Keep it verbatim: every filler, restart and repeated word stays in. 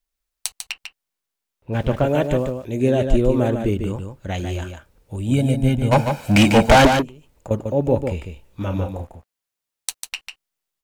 Ng'ato ka ng'ato nigi ratiro mar bedo raia. Oyiene bedo gi opande kod oboke mamoko.